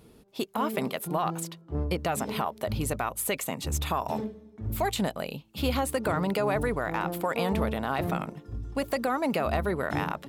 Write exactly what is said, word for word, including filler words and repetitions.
He often gets lost. It doesn't help that he's about six inches tall. Fortunately, he has the Garmin Go Everywhere app for Android and iPhone. With the Garmin Go Everywhere app,